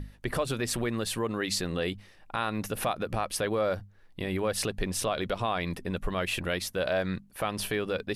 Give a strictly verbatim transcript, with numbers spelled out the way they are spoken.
because of this winless run recently and the fact that perhaps they were, you know, you were slipping slightly behind in the promotion race, that um, fans feel that this